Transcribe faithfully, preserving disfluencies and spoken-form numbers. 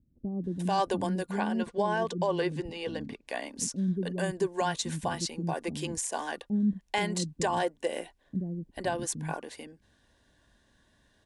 Father won the crown of Wild Olive in the Olympic Games and earned the right of fighting by the king's side and died there, and I was proud of him.